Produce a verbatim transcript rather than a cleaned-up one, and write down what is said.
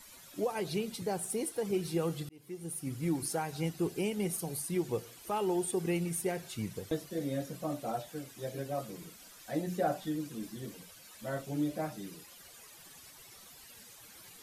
O agente da sexta Região de Defesa Civil, Sargento Emerson Silva, falou sobre a iniciativa. Uma experiência fantástica e agregadora. A iniciativa inclusiva marcou minha carreira.